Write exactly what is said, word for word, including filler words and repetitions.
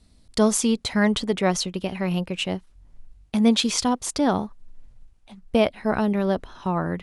Dulcie turned to the dresser to get her handkerchief, and then she stopped still and bit her underlip hard.